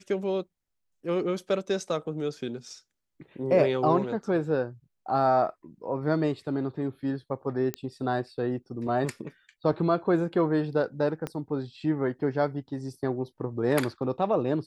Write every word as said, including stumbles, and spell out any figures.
que eu vou... Eu, eu espero testar com os meus filhos. Em, é, em algum a única momento. coisa... A, obviamente, também não tenho filhos para poder te ensinar isso aí e tudo mais. Só que uma coisa que eu vejo da, da educação positiva e que eu já vi que existem alguns problemas, quando eu tava lendo